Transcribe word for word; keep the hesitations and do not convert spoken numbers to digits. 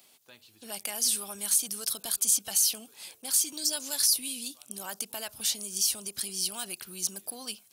Vacas, je vous remercie de votre participation. Merci de nous avoir suivis. Ne ratez pas la prochaine édition des prévisions avec Louise McCauley.